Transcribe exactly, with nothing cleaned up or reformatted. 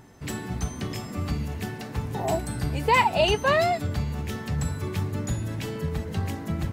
Oh, is that Ava?